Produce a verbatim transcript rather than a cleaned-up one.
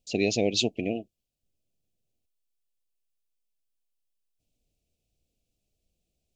Gustaría saber su opinión.